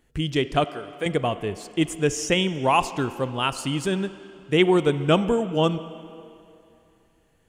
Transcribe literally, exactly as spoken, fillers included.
P J Tucker, think about this. It's the same roster from last season. They were the number one